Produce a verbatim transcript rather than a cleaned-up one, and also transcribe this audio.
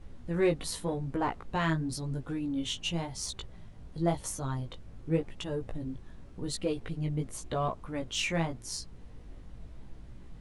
The ribs form black bands on the greenish chest. The left side, ripped open, was gaping amidst dark red shreds.